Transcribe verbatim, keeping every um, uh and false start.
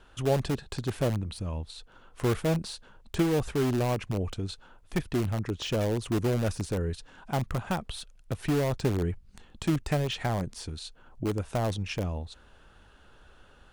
wanted to defend themselves. For offence, two or three large mortars, fifteen hundred shells with all necessaries, and perhaps a few artillery, two ten-inch howitzers with a thousand shells.